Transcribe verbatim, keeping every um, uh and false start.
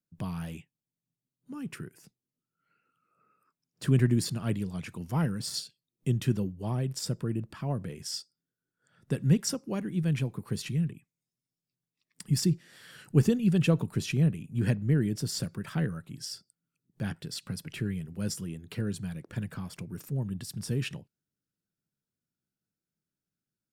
by my truth. To introduce an ideological virus into the wide separated power base that makes up wider evangelical Christianity. You see, within evangelical Christianity, you had myriads of separate hierarchies: Baptist, Presbyterian, Wesleyan, Charismatic, Pentecostal, Reformed, and Dispensational.